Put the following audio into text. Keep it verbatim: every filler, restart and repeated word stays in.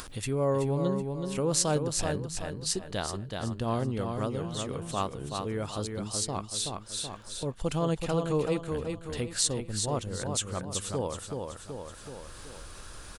If you are a woman, throw aside the pen, pen, sit down, and darn your brother's, your father's, or your husband's socks, or put on a calico apron, take soap and water, and scrub the floor.